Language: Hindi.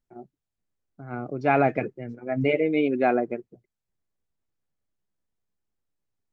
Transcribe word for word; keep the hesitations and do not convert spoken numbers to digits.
हाँ हाँ, उजाला करते हैं हम लोग, अंधेरे में ही उजाला करते हैं।